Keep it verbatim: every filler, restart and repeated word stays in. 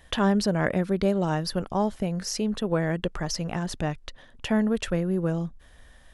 Times in our everyday lives when all things seem to wear a depressing aspect, turn which way we will.